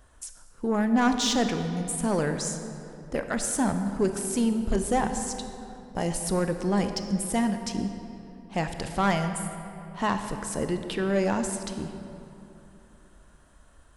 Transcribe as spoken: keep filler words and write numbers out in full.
who are not shuddering in cellars. There are some who seem possessed by a sort of light insanity, half defiance, half excited curiosity.